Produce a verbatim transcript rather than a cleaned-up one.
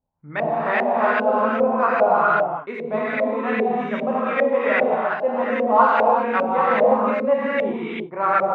ਮੈਂ ਇਸ ਬੈਂਕ ਤੋਂ ਮੇਰਾ ਨਿੱਜੀ ਨੰਬਰ ਕਿਵੇਂ ਮਿਲਿਆ ਅਤੇ ਮੇਰੇ ਪਾਸ ਆਪਣੀ ਆਗਿਆ ਕਿਸਨੇ ਦਿੱਤੀ? ਗ੍ਰਾਹਕ